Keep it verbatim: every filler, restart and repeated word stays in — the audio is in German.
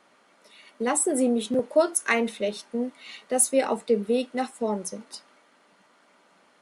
Lassen Sie mich nur kurz einflechten, dass wir auf dem Weg nach vorn sind.